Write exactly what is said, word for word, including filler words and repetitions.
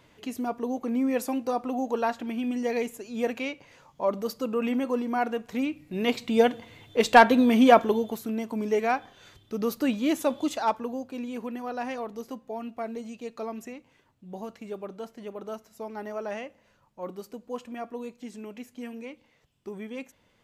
इसमें आप लोगों को न्यू ईयर सॉन्ग तो आप लोगों को लास्ट में ही मिल जाएगा इस ईयर के। और दोस्तों डोली में गोली मार दे थ्री नेक्स्ट ईयर स्टार्टिंग में ही आप लोगों को सुनने को मिलेगा। तो दोस्तों ये सब कुछ आप लोगों के लिए होने वाला है। और दोस्तों पवन पांडे जी के कलम से बहुत ही ज़बरदस्त ज़बरदस्त सॉन्ग आने वाला है। और दोस्तों पोस्ट में आप लोग एक चीज़ नोटिस किए होंगे तो विवेक